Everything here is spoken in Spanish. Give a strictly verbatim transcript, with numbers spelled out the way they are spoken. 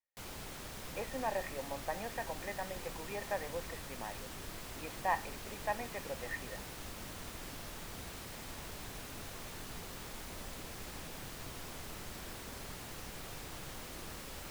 Es una región montañosa completamente cubierta de bosques primarios y está estrictamente protegida.